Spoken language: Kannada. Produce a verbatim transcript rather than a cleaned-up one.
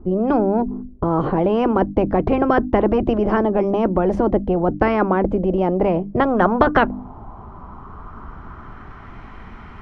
ಇನ್ನು ಆ ಹಳೆ ಮತ್ತೆ ಕಠಿಣವಾದ ತರಬೇತಿ ವಿಧಾನಗಳನ್ನೇ ಬಳಸೋದಕ್ಕೆ ಒತ್ತಾಯ ಮಾಡ್ತಿದ್ದೀರಿ ಅಂದರೆ ನಂಗೆ ನಂಬಕ್ಕ